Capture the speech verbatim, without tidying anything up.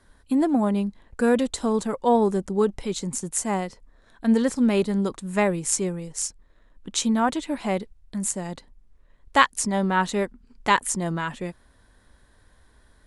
In the morning Gerda told her all that the wood-pigeons had said, and the little maiden looked very serious. But she nodded her head and said, "That's no matter, that's no matter."